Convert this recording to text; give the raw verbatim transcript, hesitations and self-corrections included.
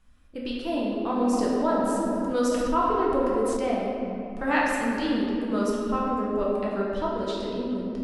It became, almost at once, the most popular book of its day, perhaps indeed the most popular book ever published in England.